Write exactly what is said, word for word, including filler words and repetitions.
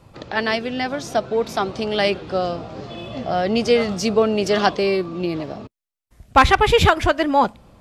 And I will never support something like নিজের জীবন নিজের হাতে নিয়ে নেওয়া। পাশাপাশি সাংসদের মত